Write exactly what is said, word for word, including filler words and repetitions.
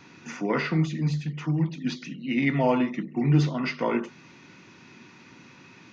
Forschungsinstitut ist die ehemalige Bundesanstalt